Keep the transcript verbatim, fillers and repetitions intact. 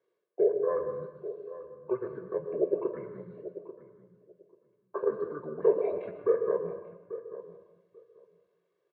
ก่อนหน้านี้ก็ยังเห็นทำตัวปกติใครจะไปรู้เราเขาคิดแบบนั้น